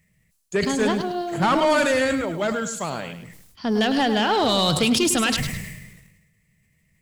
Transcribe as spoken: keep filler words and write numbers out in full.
Dixon, hello. Come on in. Weather's fine. Hello, hello. Thank you so much.